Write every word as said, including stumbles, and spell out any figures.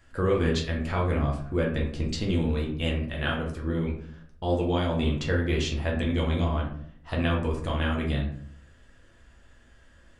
Kurovich and Kalganov, who had been continually in and out of the room all the while the interrogation had been going on, had now both gone out again.